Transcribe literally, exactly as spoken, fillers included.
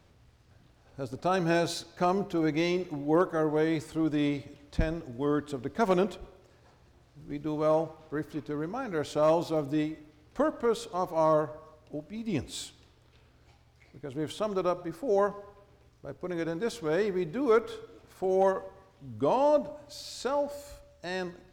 As the time has come to again work our way through the ten words of the covenant, we do well briefly to remind ourselves of the purpose of our obedience. Because we've summed it up before by putting it in this way: we do it for God, self, and